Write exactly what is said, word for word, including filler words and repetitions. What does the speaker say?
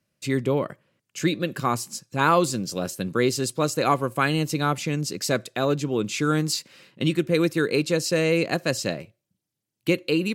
to your door. Treatment costs thousands less than braces, plus they offer financing options, accept eligible insurance, and you could pay with your H S A, F S A. Get eighty